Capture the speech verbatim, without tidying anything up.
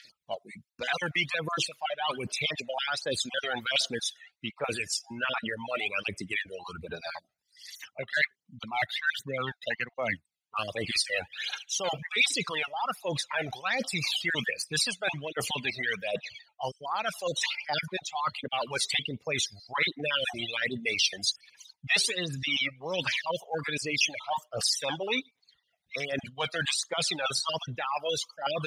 But we better be diversified out with tangible assets and other investments because it's not your money, and I'd like to get into a little bit of that. Okay, the mic is brother. Take it away. Oh, thank you, Stan. So basically, a lot of folks, I'm glad to hear this. This has been wonderful to hear that a lot of folks have been talking about what's taking place right now in the United Nations. This is the World Health Organization Health Assembly. And what they're discussing, I saw the Davos crowd,